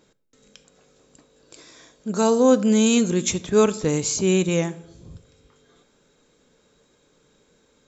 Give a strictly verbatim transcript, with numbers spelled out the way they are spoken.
голодные игры четвертая серия